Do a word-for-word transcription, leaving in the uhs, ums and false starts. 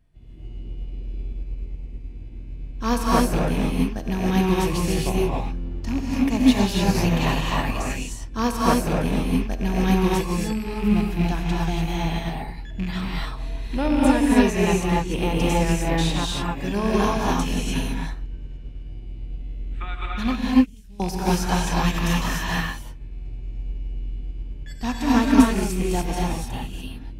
Oscar's beginning, but no minors are ceasing. Don't think I've chosen the right categories. Oscar's beginning, but no minors are ceasing. Movement from Doctor Van Hetter. No, no. Moments are crazy enough to have the anti-serum shop. Good old Alpha team. None of them fools crossed Doctor Michael's path. Doctor Michael is the Devil's Health team.